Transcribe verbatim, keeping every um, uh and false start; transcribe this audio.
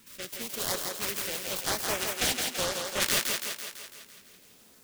The city of everything is also responsible for